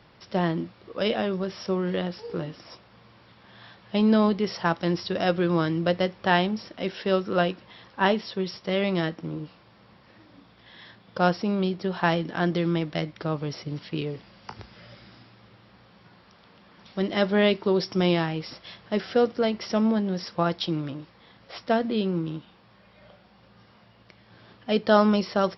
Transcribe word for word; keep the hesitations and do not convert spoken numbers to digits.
understand why I was so restless. I know this happens to everyone, but at times I felt like eyes were staring at me, causing me to hide under my bed covers in fear. Whenever I closed my eyes, I felt like someone was watching me, studying me. I tell myself